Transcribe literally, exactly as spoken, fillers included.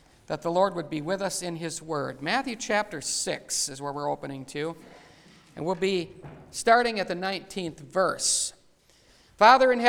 that the Lord would be with us in his word. Matthew chapter six is where we're opening to, and we'll be starting at the nineteenth verse. Father in heaven,